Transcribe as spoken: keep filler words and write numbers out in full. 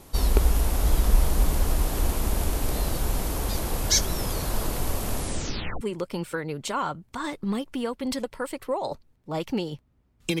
Looking for a new job, but might be open to the perfect role, like me.